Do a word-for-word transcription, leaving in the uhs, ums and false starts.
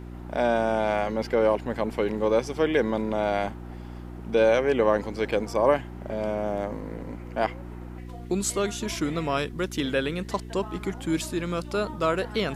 Eh, vi skal gjøre alt vi kan for å unngå det selvfølgelig, men eh, det vil jo være en konsekvens av det. Eh, ja. Onsdag tjuesjuende mai ble tildelingen tatt opp i kulturstyremøtet, der det enstemmig